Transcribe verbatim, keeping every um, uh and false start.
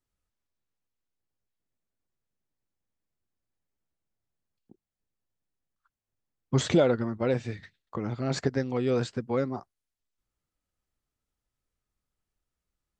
Pues claro que me parece. Con las ganas que tengo yo de este poema.